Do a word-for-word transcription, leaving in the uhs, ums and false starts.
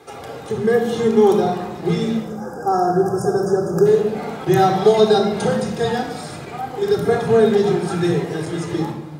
To make you know that we uh, represented here today, there are more than twenty Kenyans in the Petroleum region today as we speak.